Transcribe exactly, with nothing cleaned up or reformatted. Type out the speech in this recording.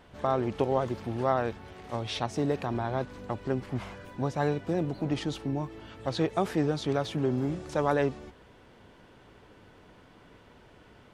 Par le droit de pouvoir euh, chasser les camarades en plein coup. Bon, ça représente beaucoup de choses pour moi. Parce qu'en faisant cela sur le mur, ça va aller